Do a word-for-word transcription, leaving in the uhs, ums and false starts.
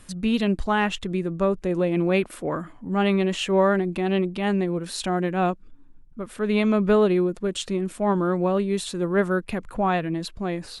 beat and plashed to be the boat they lay in wait for, running in ashore, and again and again they would have started up, but for the immobility with which the informer, well used to the river, kept quiet in his place.